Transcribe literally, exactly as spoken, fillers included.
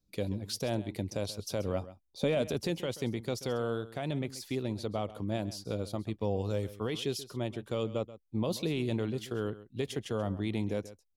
can extend, we can test, et cetera. So yeah, it's, it's interesting because there are kind of mixed feelings about commands. Uh, some people say voracious command your code, but mostly in the literature, literature I'm reading that